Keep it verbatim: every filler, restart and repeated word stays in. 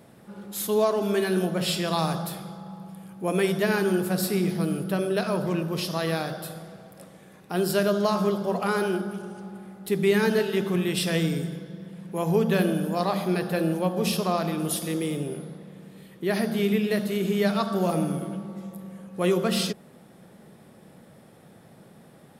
صور من المبشرات وميدان فسيح تملأه البشريات. أنزل الله القرآن تبياناً لكل شيء وهدى ورحمة وبشرى للمسلمين، يهدي للتي هي أقوم ويبشر